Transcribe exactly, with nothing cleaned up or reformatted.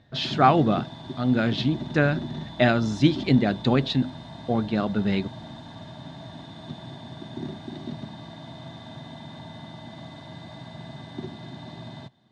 Schrauber engagierte er sich in der deutschen Orgelbewegung.